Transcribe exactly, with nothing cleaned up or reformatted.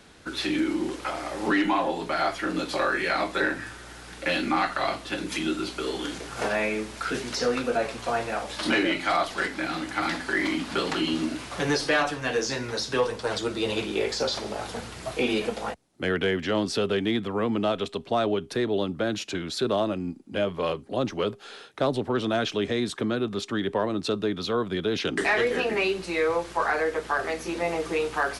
to uh, remodel the bathroom that's already out there and knock off ten feet of this building? I couldn't tell you, but I can find out. Maybe a cost breakdown, a concrete building. And this bathroom that is in this building plans would be an A D A accessible bathroom, A D A compliant. Mayor Dave Jones said they need the room and not just a plywood table and bench to sit on and have uh, lunch with. Councilperson Ashley Hayes commended the street department and said they deserve the addition. Everything they do for other departments, even including Parks